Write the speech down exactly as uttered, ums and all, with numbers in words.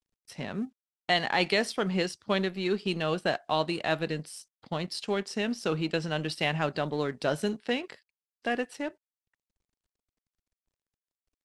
him. And I guess from his point of view, he knows that all the evidence points towards him, so he doesn't understand how Dumbledore doesn't think that it's him.